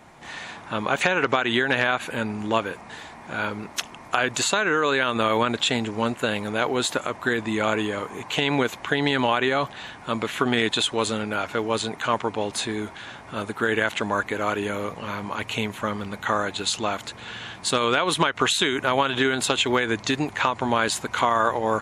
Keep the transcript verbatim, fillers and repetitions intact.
Um, I've had it about a year and a half and love it. Um, I decided early on, though, I wanted to change one thing, and that was to upgrade the audio. It came with premium audio, um, but for me it just wasn't enough. It wasn't comparable to uh, the great aftermarket audio um, I came from in the car I just left. So that was my pursuit. I wanted to do it in such a way that didn't compromise the car or